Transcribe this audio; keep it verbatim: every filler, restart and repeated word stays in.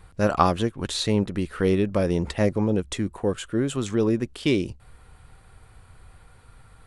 That object, which seemed to be created by the entanglement of two corkscrews, was really the key.